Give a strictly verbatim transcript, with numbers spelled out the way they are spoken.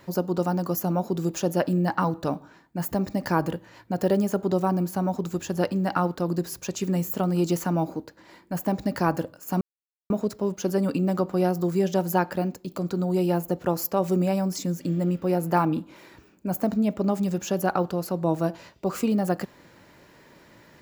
zabudowanego samochód wyprzedza inne auto. Następny kadr. Na terenie zabudowanym samochód wyprzedza inne auto, gdy z przeciwnej strony jedzie samochód. Następny kadr. Samochód po wyprzedzeniu innego pojazdu wjeżdża w zakręt i kontynuuje jazdę prosto, wymijając się z innymi pojazdami. Następnie ponownie wyprzedza auto osobowe. Po chwili na zakręcie